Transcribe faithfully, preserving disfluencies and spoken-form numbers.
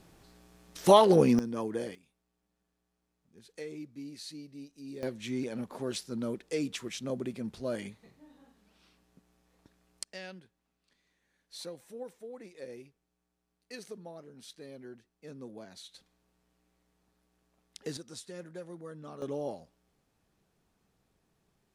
following the note A. There's A, B, C, D, E, F, G, and of course the note H, which nobody can play. And so four forty A is the modern standard in the West. Is it the standard everywhere? Not at all.